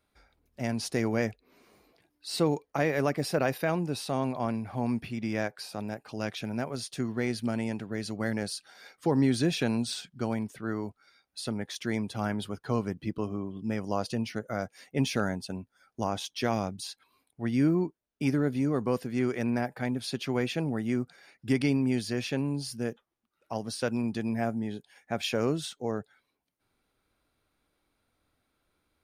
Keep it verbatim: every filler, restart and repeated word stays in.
and stay away. So I, like I said, I found the song on Home P D X on that collection, and that was to raise money and to raise awareness for musicians going through some extreme times with COVID, people who may have lost insur- uh, insurance and lost jobs. Were you, either of you or both of you, in that kind of situation? Were you gigging musicians that all of a sudden didn't have music, have shows, or?